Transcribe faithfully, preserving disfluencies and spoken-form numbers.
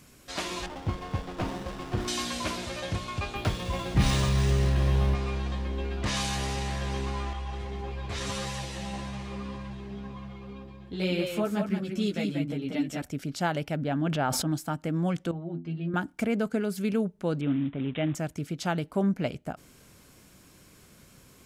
Le forme primitive di intelligenza artificiale che abbiamo già sono state molto utili, ma credo che lo sviluppo di un'intelligenza artificiale completa